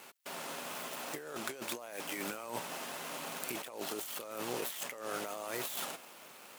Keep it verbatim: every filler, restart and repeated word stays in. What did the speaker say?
"You're a good lad, you know," he told his son with stern eyes.